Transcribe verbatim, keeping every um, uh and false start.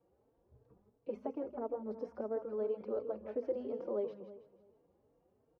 A second problem was discovered relating to electricity insulation.